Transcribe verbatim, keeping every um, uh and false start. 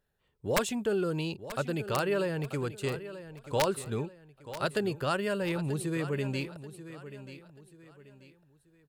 వాషింగ్టన్లోని అతని కార్యాలయానికి వచ్చే కాల్స్ను అతని కార్యాలయం మూసివేయబడింది.